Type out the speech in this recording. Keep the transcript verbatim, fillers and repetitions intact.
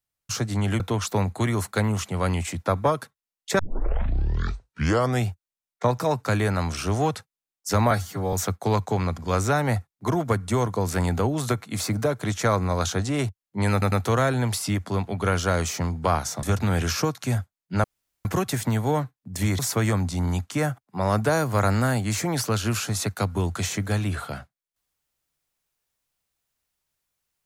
лошади не любят то, что он курил в конюшне вонючий табак, пьяный, толкал коленом в живот, замахивался кулаком над глазами, грубо дергал за недоуздок и всегда кричал на лошадей не над натуральным сиплым угрожающим басом. В дверной решетке напротив него дверь в своем деннике молодая вороная, еще не сложившаяся кобылка Щеголиха.